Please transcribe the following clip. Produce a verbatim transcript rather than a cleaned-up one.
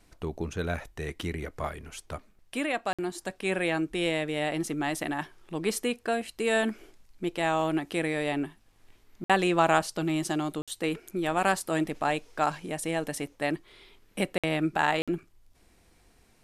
tapahtuu, kun se lähtee kirjapainosta? Kirjapainosta Kirjan tie vie ensimmäisenä logistiikkayhtiöön, mikä on kirjojen välivarasto niin sanotusti ja varastointipaikka ja sieltä sitten eteenpäin.